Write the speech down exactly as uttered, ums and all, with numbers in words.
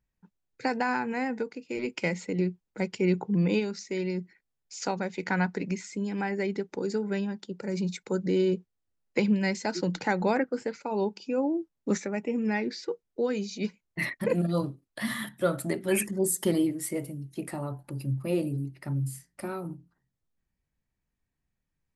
Pra dar, né, ver o que que ele quer, se ele vai querer comer ou se ele só vai ficar na preguicinha, mas aí depois eu venho aqui pra gente poder terminar esse assunto, que agora que você falou que eu, você vai terminar isso hoje. Não. Pronto, depois que você querer, você ia ter que ficar lá um pouquinho com ele, ele ficar mais calmo.